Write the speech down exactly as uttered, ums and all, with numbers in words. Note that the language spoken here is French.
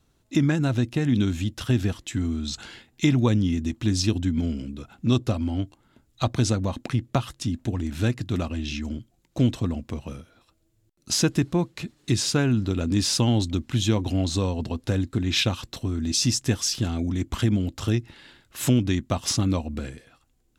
et mène avec elle une vie très vertueuse, éloignée des plaisirs du monde, notamment après avoir pris parti pour l'évêque de la région contre l'empereur. Cette époque est celle de la naissance de plusieurs grands ordres tels que les Chartreux, les Cisterciens ou les Prémontrés, fondés par saint Norbert.